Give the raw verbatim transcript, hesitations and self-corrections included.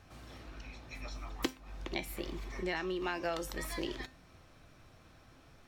Let's see. Did I meet my goals this week?